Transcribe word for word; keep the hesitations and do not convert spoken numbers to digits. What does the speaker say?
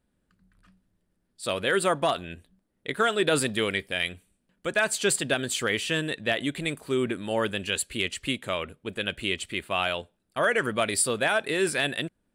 So there's our button. It currently doesn't do anything, but that's just a demonstration that you can include more than just P H P code within a P H P file. All right, everybody, so that is an